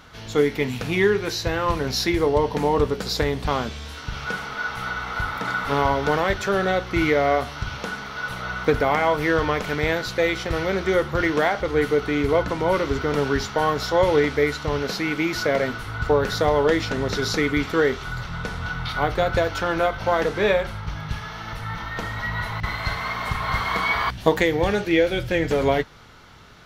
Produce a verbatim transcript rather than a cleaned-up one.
so you can hear the sound and see the locomotive at the same time. Uh, when I turn up the uh, the dial here on my command station, I'm going to do it pretty rapidly, but the locomotive is going to respond slowly based on the C V setting for acceleration, which is C V three. I've got that turned up quite a bit. Okay, one of the other things I like